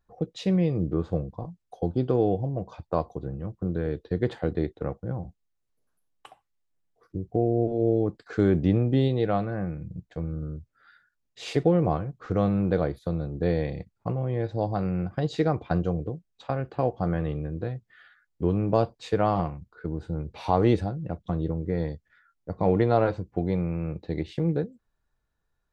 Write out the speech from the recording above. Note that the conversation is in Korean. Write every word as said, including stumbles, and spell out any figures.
호치민 묘소인가? 거기도 한번 갔다 왔거든요. 근데 되게 잘 돼 있더라고요. 그리고 그 닌빈이라는 좀 시골 마을 그런 데가 있었는데 하노이에서 한 1시간 반 정도 차를 타고 가면 있는데 논밭이랑 그 무슨 바위산 약간 이런 게 약간 우리나라에서 보긴 되게 힘든